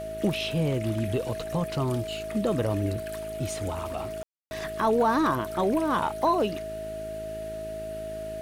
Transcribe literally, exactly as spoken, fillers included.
usiedliby odpocząć Dobromir i Sława. Ała, ała, oj!